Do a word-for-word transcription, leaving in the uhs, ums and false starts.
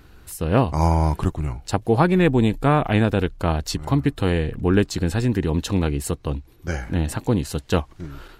어요. 아, 그랬군요. 잡고 확인해 보니까 아니나 다를까 집 네. 컴퓨터에 몰래 찍은 사진들이 엄청나게 있었던 네. 네, 사건이 있었죠. 음.